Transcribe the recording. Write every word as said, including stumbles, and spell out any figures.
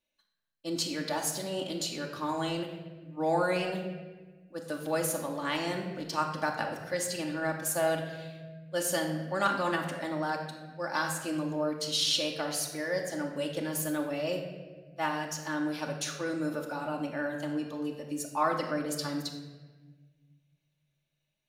into your destiny, into your calling, roaring with the voice of a lion. We talked about that with Christy in her episode. Listen, we're not going after intellect. We're asking the Lord to shake our spirits and awaken us in a way that um, we have a true move of God on the earth, and we believe that these are the greatest times to